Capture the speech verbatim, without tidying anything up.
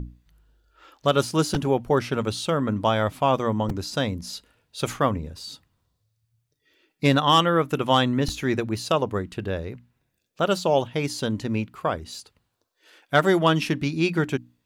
Let us listen to a portion of a sermon by our Father among the Saints, Sophronius. In honor of the divine mystery that we celebrate today, let us all hasten to meet Christ. Everyone should be eager to